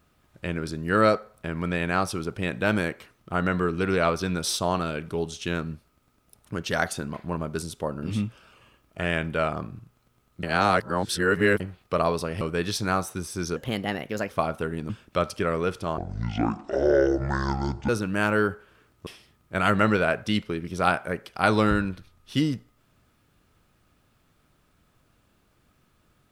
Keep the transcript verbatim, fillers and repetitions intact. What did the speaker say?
and it was in Europe. And when they announced it was a pandemic, I remember literally I was in the sauna at Gold's Gym with Jackson, one of my business partners. Mm-hmm. And um, yeah, I grew here, here. But I was like, oh, they just announced this is a pandemic. It was like five thirty in the about to get our lift on. He's like, oh man, it doesn't matter. And I remember that deeply because I like I learned he